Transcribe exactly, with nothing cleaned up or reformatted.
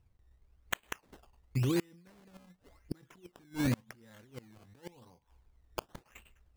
Dwe ma tye ki mwono pyera aryo i aboro